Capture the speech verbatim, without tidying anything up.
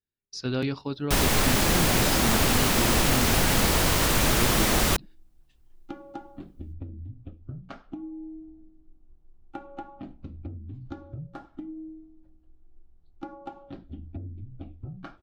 صدای خود را به تیتر